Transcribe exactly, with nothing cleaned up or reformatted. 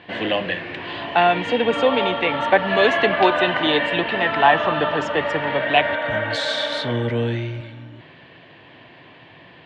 Um, so there were so many things, but most importantly, it's looking at life from the perspective of a black.